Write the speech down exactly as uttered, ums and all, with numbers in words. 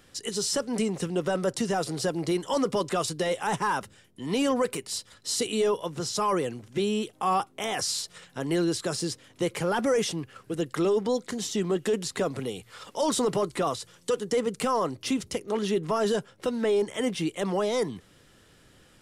It's the seventeenth of November two thousand seventeen. On the podcast today, I have Neil Ricketts, C E O of Versarion, V R S. And Neil discusses their collaboration with a global consumer goods company. Also on the podcast, Doctor David Kahn, Chief Technology Advisor for Mayen Energy, M Y N.